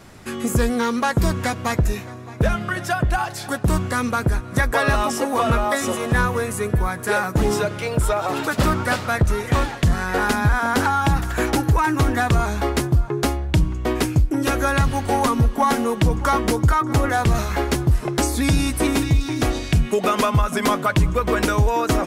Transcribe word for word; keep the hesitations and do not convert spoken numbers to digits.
Zengamba tutapate temperature touch kwetu tambaga jagala kukuwa mapenzi na wenze nkwatako kwetu tapate mukwano ndaba njagala kukuwa mukwano boka boka bulaba sweetie kugamba mazima kati gwe gwendowooza